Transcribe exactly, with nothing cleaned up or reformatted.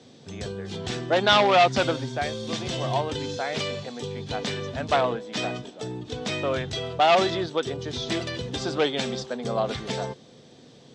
Right now, we're outside of the science building where all of the science and chemistry classes and biology classes are. So if biology is what interests you, this is where you're going to be spending a lot of your time.